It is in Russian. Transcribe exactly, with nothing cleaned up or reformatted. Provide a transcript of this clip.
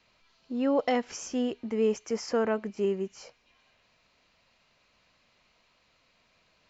ю эф си двести сорок девять